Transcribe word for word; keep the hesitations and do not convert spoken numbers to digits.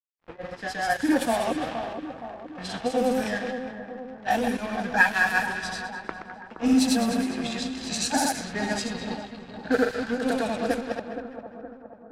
Just feel calm. Just hold there. Let me know in the back half. And you know it's just disgusting. Don't, don't, don't.